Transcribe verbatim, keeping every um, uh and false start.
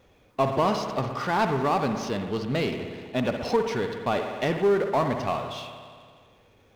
A bust of Crab Robinson was made, and a portrait by Edward Armitage.